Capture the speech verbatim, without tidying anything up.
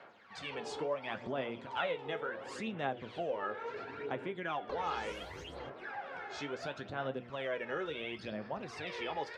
team and scoring at Blake. I had never seen that before. I figured out why she was such a talented player at an early age, and I want to say she almost